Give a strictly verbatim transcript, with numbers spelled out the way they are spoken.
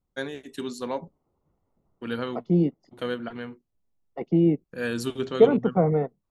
يعني طيب الظلام، والإرهاب اكيد. والكباب العمام، اكيد. آه، زوجة كده رجل انت مهم. فاهمان.